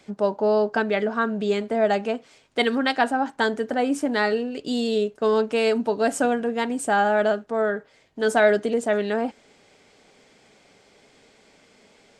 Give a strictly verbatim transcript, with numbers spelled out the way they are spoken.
un poco cambiar los ambientes, ¿verdad? Que tenemos una casa bastante tradicional y como que un poco desorganizada, ¿verdad? Por no saber utilizar bien los